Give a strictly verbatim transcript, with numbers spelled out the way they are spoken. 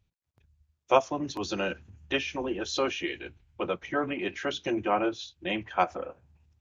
Thuthlam's was additionally associated with a purely Etruscan goddess named Catha.